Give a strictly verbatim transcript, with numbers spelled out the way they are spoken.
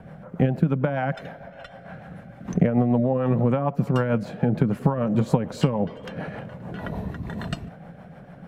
into the back, and then the one without the threads into the front, just like so.